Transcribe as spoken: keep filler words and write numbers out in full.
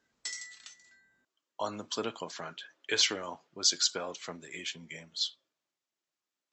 On the political front, Israel was expelled from the Asian Games.